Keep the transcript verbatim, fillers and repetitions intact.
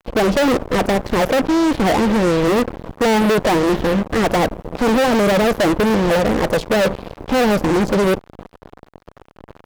อย่างเช่นอาจจะขายเสื้อผ้าขายอาหารลองดูก่อนนะคะอาจจะทำให้เรามีรายได้เสริมขึ้นมาแล้วอาจจะช่วยให้เราสามารถชีวิต